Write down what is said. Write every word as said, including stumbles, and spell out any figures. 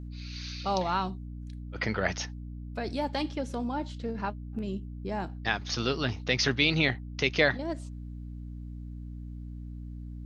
Oh, wow. Congrats. But yeah, thank you so much to have me. Yeah. Absolutely. Thanks for being here. Take care. Yes.